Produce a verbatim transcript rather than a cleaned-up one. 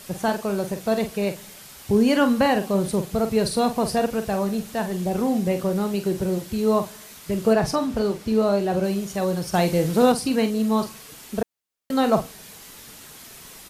empezar con los sectores que pudieron ver con sus propios ojos ser protagonistas del derrumbe económico y productivo, del corazón productivo de la provincia de Buenos Aires. Nosotros sí venimos reconociendo los